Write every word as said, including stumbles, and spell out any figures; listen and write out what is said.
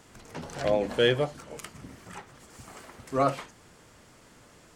All in favour? Russ?